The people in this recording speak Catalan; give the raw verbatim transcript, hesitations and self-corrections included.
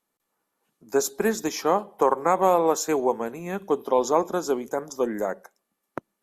Després d'això tornava a la seua mania contra els altres habitants del llac.